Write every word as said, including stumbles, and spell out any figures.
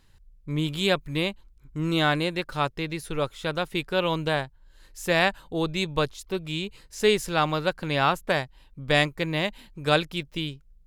मिगी अपने ञ्याणे दे खाते दी सुरक्षा दा फिकर रौंह्‌दा ऐ सै ओह्दी बचता गी स्हेई-सलामत रक्खने आस्तै बैंक नै गल्ल कीती।